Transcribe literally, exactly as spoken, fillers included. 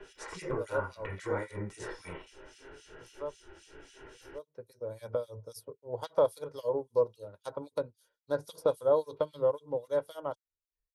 Still can't enjoy in this way. بالضبط، بالضبط كده، يعني ده ده س وحتى على فكرة العروض برضه، يعني حتى ممكن إنك تخسر في الأول وتكمّل العروض مغرية فعلًا.